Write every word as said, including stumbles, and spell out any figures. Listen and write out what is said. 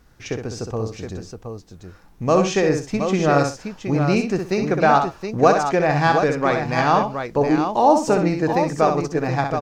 is supposed to do. Moshe is teaching us we need to think about what's going to happen right now, but we also need to think about what's going to happen